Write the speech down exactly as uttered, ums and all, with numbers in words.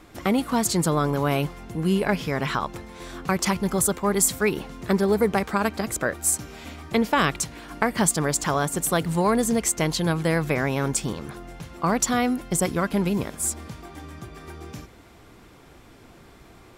Any questions along the way, we are here to help. Our technical support is free and delivered by product experts. In fact, our customers tell us it's like Vorn is an extension of their very own team. Our time is at your convenience.